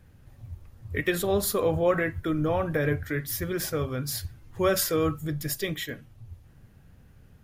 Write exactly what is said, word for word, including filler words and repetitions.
It is also awarded to non-directorate civil servants who have served with distinction.